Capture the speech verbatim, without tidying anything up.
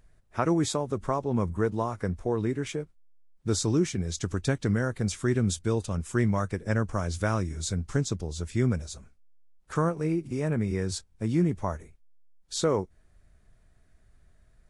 How do we solve the problem of gridlock and poor leadership? The solution is to protect Americans' freedoms built on free market enterprise values and principles of humanism. Currently, the enemy is a uniparty. So,